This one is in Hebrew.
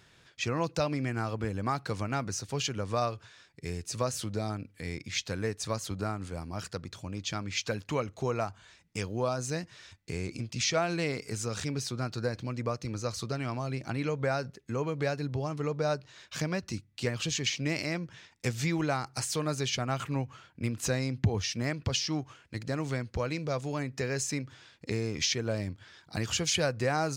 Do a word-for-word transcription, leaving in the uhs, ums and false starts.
שלא נותר ממנה הרבה. למה הכוונה? בסופו של דבר, צבא סודן השתלט, צבא סודן והמערכת הביטחונית שם השתלטו על כל האירוע הזה. אם תשאל אזרחים בסודן, אתה יודע, אתמול דיברתי עם אזרח סודני, הוא אמר לי, אני לא בעד, לא בעד אל-בורהאן ולא בעד חמתי, כי אני חושב ששניהם הביאו לאסון הזה שאנחנו נמצאים פה. שניהם פשעו נגדנו והם פועלים בעבור האינטרסים שלהם. אני חושב שהדעה הזו